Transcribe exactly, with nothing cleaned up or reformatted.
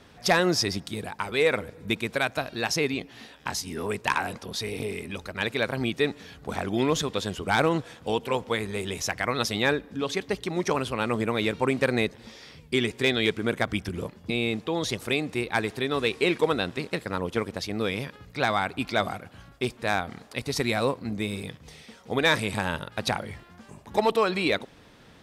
chance siquiera a ver de qué trata la serie, ha sido vetada. Entonces eh, los canales que la transmiten, pues algunos se autocensuraron, otros pues le, le sacaron la señal. Lo cierto es que muchos venezolanos vieron ayer por internet el estreno y el primer capítulo. Entonces, frente al estreno de El Comandante, el Canal ocho lo que está haciendo es clavar y clavar esta, este seriado de homenajes a, a Chávez, como todo el día.